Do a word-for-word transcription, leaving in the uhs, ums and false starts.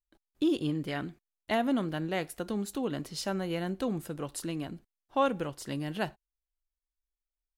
I Indien, även om den lägsta domstolen tillkännager en dom för brottslingen, har brottslingen rätt